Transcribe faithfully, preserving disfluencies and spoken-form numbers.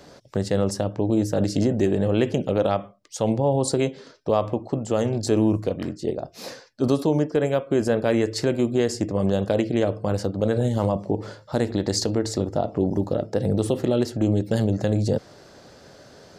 अपने चैनल से आप लोगों को ये सारी चीज़ें दे देने वाले। लेकिन अगर आप संभव हो सके तो आप लोग खुद ज्वाइन ज़रूर कर लीजिएगा। तो दोस्तों उम्मीद करेंगे आपको ये जानकारी अच्छी लगी होगी। ऐसी तमाम जानकारी के लिए आप हमारे साथ बने रहें, हम आपको हर एक लेटेस्ट अपडेट से लगता है आप रूबरू कराते रहेंगे। दोस्तों फिलहाल इस वीडियो में इतना ही, मिलते हैं।